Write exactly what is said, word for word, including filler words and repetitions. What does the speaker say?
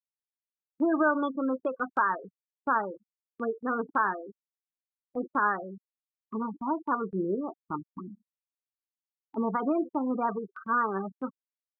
We will make a mistake of five. Sorry. Wait, no, sorry. I'm sorry. And I felt like that was me at some point. And if I didn't say it every time, I was so